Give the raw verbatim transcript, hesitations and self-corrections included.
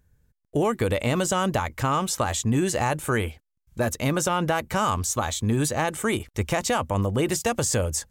Or go to amazon.com slash news ad free. That's amazon.com slash news ad free to catch up on the latest episodes